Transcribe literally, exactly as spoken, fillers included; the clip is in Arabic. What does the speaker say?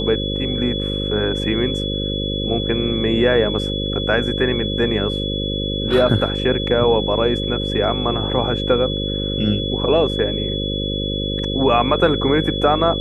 بقيت تيم ليد في سيمنز ممكن مياية مثلا، فانت عايز إيه تاني من الدنيا اصلا؟ ليه افتح شركة وابقى رئيس نفسي؟ يا عم انا هروح اشتغل مم. وخلاص يعني. وعامة الكوميونتي بتاعنا